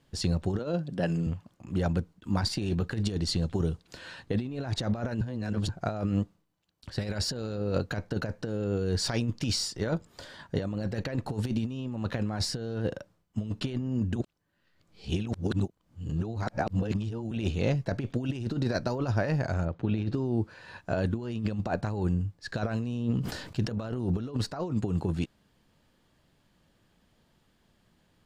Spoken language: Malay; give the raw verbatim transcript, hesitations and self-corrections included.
Singapura dan yang ber, masih bekerja di Singapura. Jadi inilah cabaran um, saya rasa kata-kata saintis ya yang mengatakan COVID ini memakan masa mungkin dua hilu dua hari pulih eh tapi pulih itu dia tak tahulah eh uh, pulih itu uh, dua hingga empat tahun. Sekarang ni kita baru belum setahun pun COVID.